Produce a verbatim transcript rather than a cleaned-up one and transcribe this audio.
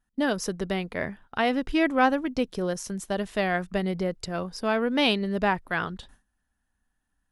"No," said the banker. "I have appeared rather ridiculous since that affair of Benedetto, so I remain in the background."